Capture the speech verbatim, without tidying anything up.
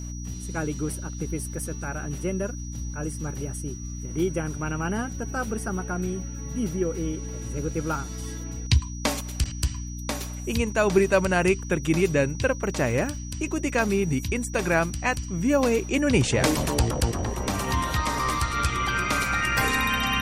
sekaligus aktivis kesetaraan gender, Kalis Mardiasi. Jadi jangan kemana-mana, tetap bersama kami di V O A Executive Lounge. Ingin tahu berita menarik, terkini, dan terpercaya? Ikuti kami di Instagram at V O A Indonesia.